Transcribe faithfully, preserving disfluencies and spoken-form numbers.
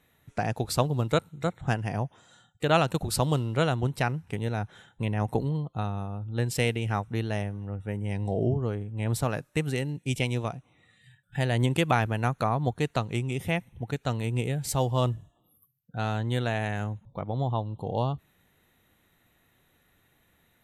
Tại cuộc sống của mình rất rất hoàn hảo. Cái đó là cái cuộc sống mình rất là muốn tránh. Kiểu như là ngày nào cũng uh, lên xe đi học, đi làm, rồi về nhà ngủ, rồi ngày hôm sau lại tiếp diễn y chang như vậy. Hay là những cái bài mà nó có một cái tầng ý nghĩa khác, một cái tầng ý nghĩa sâu hơn, uh, như là Quả bóng màu hồng của